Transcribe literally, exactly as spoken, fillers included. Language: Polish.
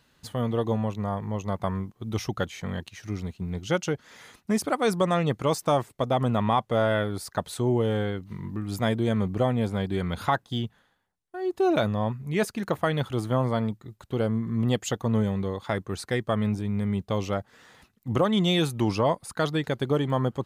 Swoją drogą można, można tam doszukać się jakichś różnych innych rzeczy. No i sprawa jest banalnie prosta. Wpadamy na mapę z kapsuły, znajdujemy bronię, znajdujemy haki. No i tyle. No. Jest kilka fajnych rozwiązań, które mnie przekonują do Hyperscape'a. Między innymi to, że broni nie jest dużo. Z każdej kategorii mamy po